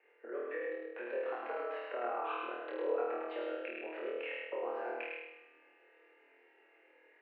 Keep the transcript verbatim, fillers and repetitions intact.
L'objet peut être atteinte par bateau à partir de Picpomorique, Auranac.